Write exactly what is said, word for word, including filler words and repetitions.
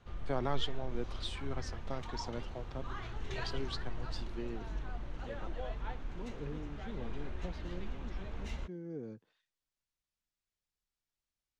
faire largement d'être sûr et certain que ça va être rentable. Comme ça, je serai motivé. Et... Bon, euh, je, personnellement, je pense que